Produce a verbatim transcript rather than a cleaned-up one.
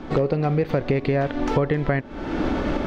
Gautam Gambhir for KKR fourteen point